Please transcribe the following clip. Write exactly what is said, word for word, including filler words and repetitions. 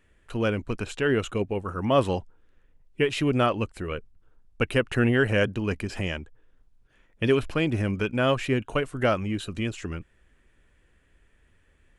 Colette and put the stereoscope over her muzzle, yet she would not look through it, but kept turning her head to lick his hand, and it was plain to him that now she had quite forgotten the use of the instrument.